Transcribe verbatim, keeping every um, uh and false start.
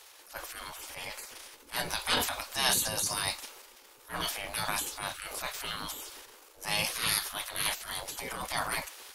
like from a face. And the benefit with this is like, I don't know if you noticed, but it's like from, they have like an iframe so you don't get like